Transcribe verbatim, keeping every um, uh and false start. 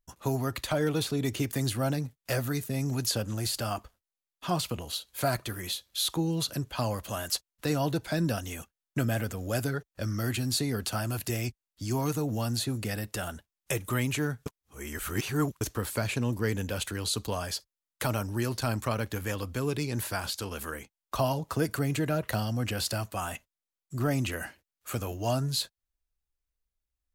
who work tirelessly to keep things running, everything would suddenly stop. Hospitals, factories, schools, and power plants, they all depend on you. No matter the weather, emergency, or time of day, you're the ones who get it done. At Grainger, we're here with professional-grade industrial supplies. Count on real-time product availability and fast delivery. Call, click Grainger dot com, or just stop by. Grainger, for the ones